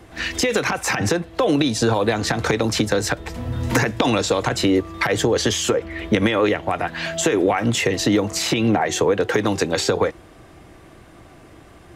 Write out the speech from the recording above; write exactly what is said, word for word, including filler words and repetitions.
接着它产生动力之后，亮相推动汽车在动的时候，它其实排出的是水，也没有二氧化碳，所以完全是用氢来所谓的推动整个社会。